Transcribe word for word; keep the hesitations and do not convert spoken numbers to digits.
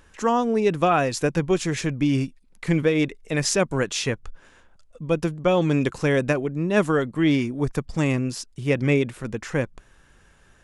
strongly advised that the butcher should be conveyed in a separate ship, but the bellman declared that would never agree with the plans he had made for the trip.